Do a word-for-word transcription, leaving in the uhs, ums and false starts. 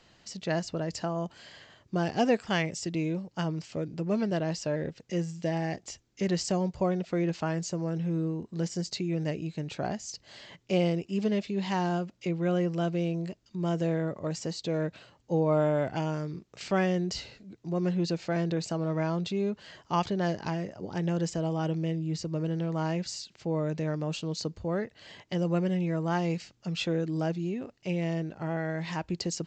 suggest, what I tell my other clients to do, um, for the women that I serve, is that it is so important for you to find someone who listens to you and that you can trust. And even if you have a really loving mother or sister or um, friend, woman who's a friend or someone around you, often I, I, I notice that a lot of men use the women in their lives for their emotional support. And the women in your life, I'm sure, love you and are happy to support